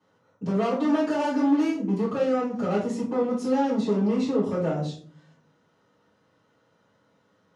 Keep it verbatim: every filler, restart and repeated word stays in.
דבר דומה קרה גם לי, בדיוק היום קראתי סיפור מצוין של מישהו חדש